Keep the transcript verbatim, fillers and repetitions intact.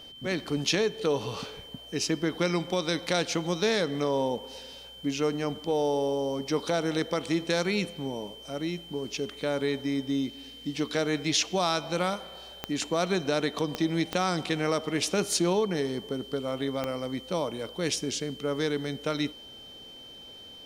Beh, il concetto è sempre quello un po' del calcio moderno, bisogna un po' giocare le partite a ritmo, a ritmo cercare di, di, di giocare di squadra, di squadra e dare continuità anche nella prestazione per, per arrivare alla vittoria. Questo è sempre avere mentalità.